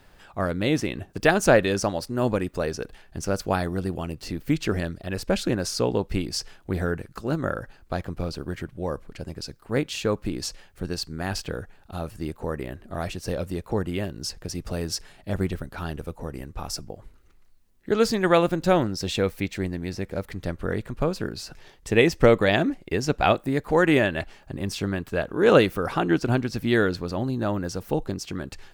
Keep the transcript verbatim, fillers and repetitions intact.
are amazing. The downside is almost nobody plays it, and so that's why I really wanted to feature him, and especially in a solo piece. We heard Glimmer by composer Richard Warp, which I think is a great showpiece for this master of the accordion, or I should say of the accordions, because he plays every different kind of accordion possible. You're listening to Relevant Tones, a show featuring the music of contemporary composers. Today's program is about the accordion, an instrument that really for hundreds and hundreds of years was only known as a folk instrument